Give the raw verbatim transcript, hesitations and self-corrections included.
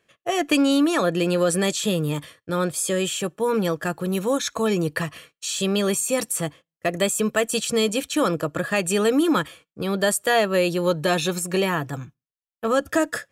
Это не имело для него значения, но он все еще помнил, как у него, школьника, щемило сердце, когда симпатичная девчонка проходила мимо, не удостаивая его даже взглядом. Вот как